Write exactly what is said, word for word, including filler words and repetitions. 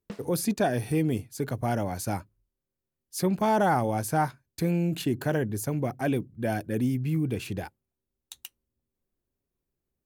da Osita Ehime suka fara wasa. Sun fara wasa tun shekarar Disamba alif da ɗari biyu da shida.